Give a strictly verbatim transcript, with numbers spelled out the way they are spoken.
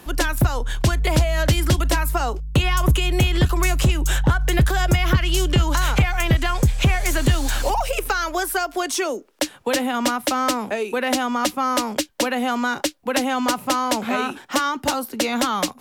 Louboutins for? What the hell these Louboutins for? Yeah, I was getting it looking real cute. Up in the club, man, how do you do? Uh. Hair ain't a don't, hair is a do. Oh, he fine, what's up with you? Where the hell my phone? Hey. Where the hell my phone? Where the hell my, where the hell my phone? Huh? Hey. How I'm supposed to get home?